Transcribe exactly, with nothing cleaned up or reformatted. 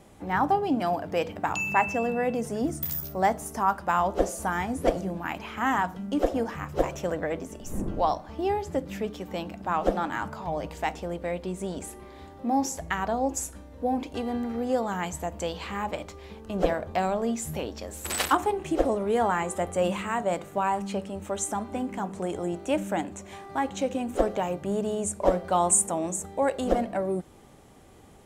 Now that we know a bit about fatty liver disease, let's talk about the signs that you might have if you have fatty liver disease. Well, here's the tricky thing about non-alcoholic fatty liver disease. Most adults won't even realize that they have it in their early stages. Often people realize that they have it while checking for something completely different, like checking for diabetes or gallstones or even a routine